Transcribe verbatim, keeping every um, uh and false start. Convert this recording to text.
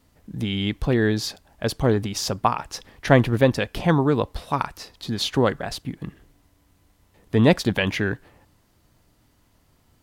the players as part of the Sabbat, trying to prevent a Camarilla plot to destroy Rasputin. The next adventure